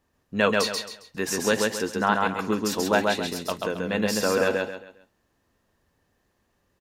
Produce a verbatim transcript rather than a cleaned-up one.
Note, Note this, this list, list does not include selections of the Minnesota